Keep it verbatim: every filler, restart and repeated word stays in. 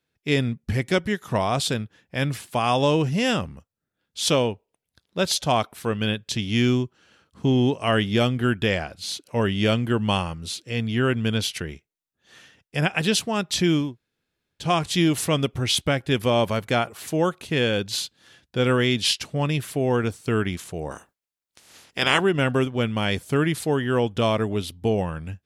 in pick up your cross and, and follow him. So let's talk for a minute to you who are younger dads or younger moms and you're in ministry. And I just want to talk to you from the perspective of I've got four kids that are aged twenty-four to thirty-four. And I remember when my thirty-four-year-old daughter was born,